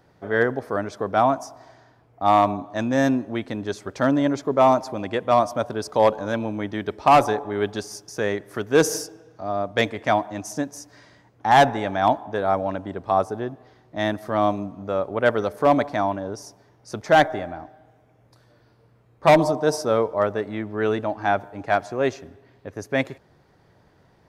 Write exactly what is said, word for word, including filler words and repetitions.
variable for underscore balance. Um, and then we can just return the underscore balance when the get balance method is called. And then when we do deposit, we would just say for this uh, bank account instance, add the amount that I want to be deposited. And from the whatever the from account is, subtract the amount. Problems with this, though, are that you really don't have encapsulation. If this bank